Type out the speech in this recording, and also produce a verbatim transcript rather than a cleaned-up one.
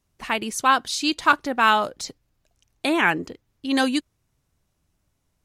Heidi Swapp, she talked about, and, you know, you